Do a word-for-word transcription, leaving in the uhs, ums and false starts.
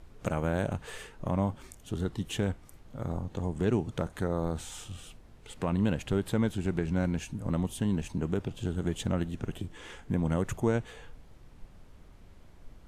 pravé. A ono, co se týče toho viru, tak s, s planými neštovicemi, což je běžné dnešní, onemocnění dnešní doby, protože se většina lidí proti němu neočkuje,